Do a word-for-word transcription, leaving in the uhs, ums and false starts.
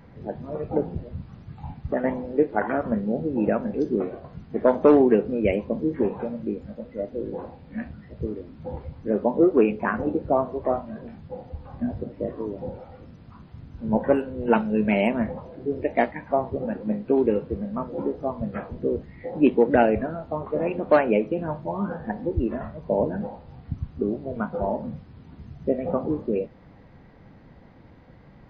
Phật nói rất đúng. Cho nên Đức Phật nói mình muốn cái gì đó mình ước nguyện, thì con tu được như vậy, con ước nguyện cho nên điều con sẽ tu được, sẽ tu được. Rồi con ước nguyện cảm với đứa con của con nữa, nó cũng sẽ tu được. Một cái lòng người mẹ mà thương tất cả các con của mình, mình tu được thì mình mong cái đứa con mình cũng tu. Vì cuộc đời nó con cái đấy nó qua vậy chứ không có hạnh phúc gì đâu, nó khổ lắm, đủ muôn mặt khổ. Cho nên con ước nguyện.